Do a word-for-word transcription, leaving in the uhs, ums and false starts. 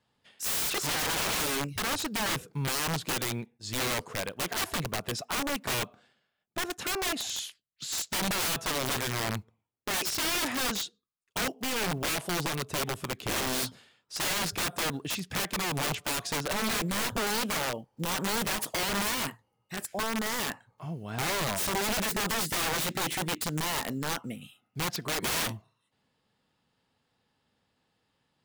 It has to do with moms getting zero credit. Like, I think about this. I wake up, by the time I s- stumble out to the living room, Sarah has oatmeal and waffles on the table for the kids. Sarah's got their, she's packing their lunch boxes. Oh, my not me, though. Not me. That's all Matt. That's all Matt. Oh, wow. So maybe this Mother's Day, we should pay tribute to Matt and not me. Matt's a great mom.